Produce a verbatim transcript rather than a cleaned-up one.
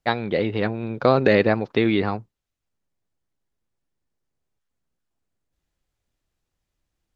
Căng vậy thì ông có đề ra mục tiêu gì không?